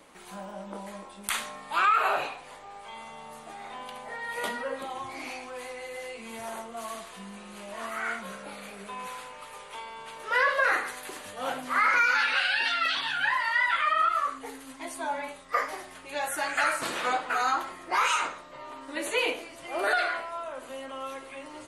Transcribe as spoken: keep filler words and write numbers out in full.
Sunglasses broke, Mom. Let me see.